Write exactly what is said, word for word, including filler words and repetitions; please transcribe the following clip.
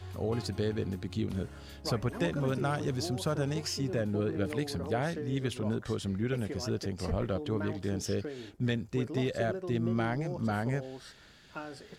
årligt tilbagevendende begivenhed. Så på den måde, nej, jeg vil som sådan ikke sige, at der er noget, i hvert fald ikke som jeg lige vil slå ned på, som lytterne kan sidde og tænke på, hold op, det var virkelig det, han sagde. Men det, det, er, det er mange, mange